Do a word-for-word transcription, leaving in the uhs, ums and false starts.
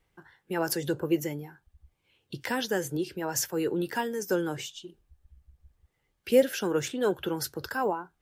miała coś do powiedzenia i każda z nich miała swoje unikalne zdolności. Pierwszą rośliną, którą spotkała,